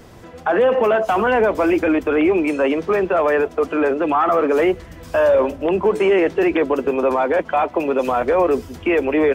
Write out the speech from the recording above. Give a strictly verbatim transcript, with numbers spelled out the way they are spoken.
அதே போல தமிழக பள்ளிக்கல்வித்துறையும் இந்த இன்ஃபுளுன்சா வைரஸ் தொற்றிலிருந்து மாணவர்களை முன்கூட்டியே எச்சரிக்கைப்படுத்தும் விதமாக, காக்கும் விதமாக ஒரு முக்கிய முடிவை